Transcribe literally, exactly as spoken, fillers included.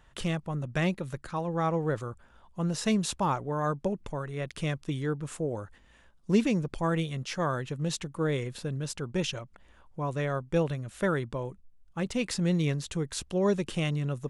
camp on the bank of the Colorado River on the same spot where our boat party had camped the year before, leaving the party in charge of Mister Graves and Mister Bishop while they are building a ferry boat. I take some Indians to explore the canyon of the